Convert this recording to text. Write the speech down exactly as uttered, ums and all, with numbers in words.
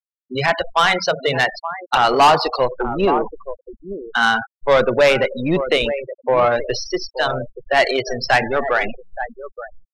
You have to find something that's uh, logical for you, uh, for the way that you think, for the system that is inside your brain.